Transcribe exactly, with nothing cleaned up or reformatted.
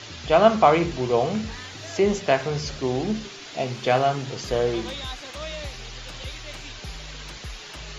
Jalan Pari Burong, Saint Stephen's School, and Jalan Berseri.